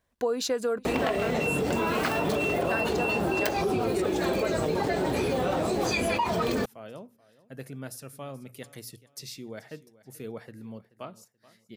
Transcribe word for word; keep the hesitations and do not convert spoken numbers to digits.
पयशे जोडपी فايل. هذاك الماستر فايل ما كيقيسو حتى شي واحد وفيه واحد المود باس